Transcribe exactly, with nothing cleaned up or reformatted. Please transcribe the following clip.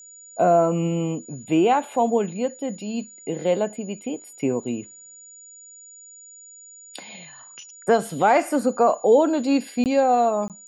Ähm, wer formulierte die Relativitätstheorie? Das weißt du sogar ohne die vier